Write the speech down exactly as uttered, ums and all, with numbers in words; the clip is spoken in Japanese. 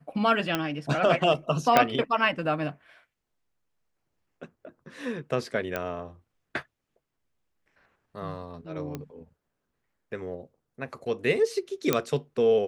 困るじゃないですか。だから確か触っておに。かないとダメだ。確かにな。あああ、なるほど。でも、なんかこう、電子機器はちょっと、